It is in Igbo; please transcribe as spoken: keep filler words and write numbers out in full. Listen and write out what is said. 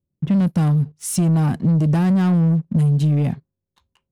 Jonathan si na ndịda anyanwụ Nigeria.